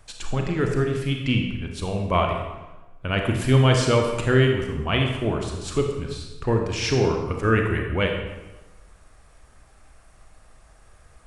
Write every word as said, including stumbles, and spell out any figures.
twenty or thirty feet deep in its own body, and I could feel myself carried with a mighty force and swiftness toward the shore of a very great wave.